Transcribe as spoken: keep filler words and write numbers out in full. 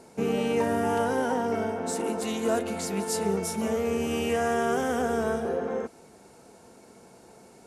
Я среди ярких светил с ней я.